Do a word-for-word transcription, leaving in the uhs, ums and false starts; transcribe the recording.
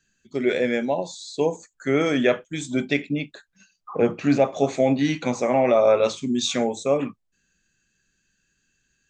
que le M M A, sauf qu'il y a plus de techniques euh, plus approfondies concernant la, la soumission au sol.